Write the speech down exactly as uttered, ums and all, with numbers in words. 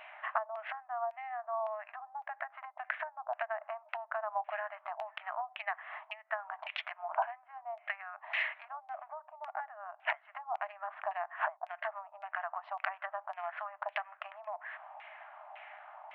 あのサンダーはね、あのいろんな形でたくさんの方が遠方からも来られて、大きな大きな U ターンができて、もうさんじゅうねんといういろんな動きのあるフェスでもありますから、あの多分今からご紹介いただくのはそういう方向けにも